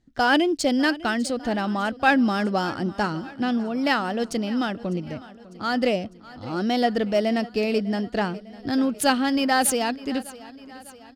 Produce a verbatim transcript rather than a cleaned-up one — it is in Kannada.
ಕಾರನ್ ಚೆನ್ನಾಗ್ ಕಾಣ್ಸೋ ಥರ ಮಾರ್ಪಾಡ್ ಮಾಡ್ವಾ ಅಂತ ನಾನ್ ಒಳ್ಳೆ ಆಲೋಚನೆನ್ ಮಾಡ್ಕೊಂಡಿದ್ದೆ, ಆದ್ರೆ ಆಮೇಲ್ ಅದ್ರ ಬೆಲೆನ ಕೇಳಿದ್ ನಂತ್ರ ನನ್ ಉತ್ಸಾಹ ನಿರಾಸೆಯಾಗ್ ತಿರುಗ್ತು.